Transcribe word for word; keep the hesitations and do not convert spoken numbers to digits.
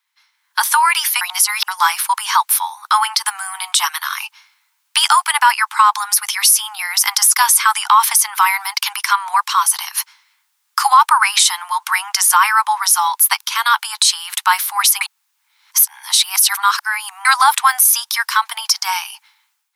Authority figures in your life will be helpful, owing to the moon in Gemini. Be open about your problems with your seniors and discuss how the office environment can become more positive. Cooperation will bring desirable results that cannot be achieved by forcing. Your loved ones seek your company today.